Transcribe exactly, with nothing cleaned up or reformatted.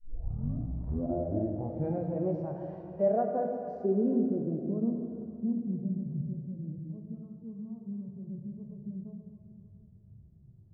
Estaciones de mesa, terrazas sin límites de aforo, un cincuenta por ciento en el ocio nocturno y un ochenta y cinco por ciento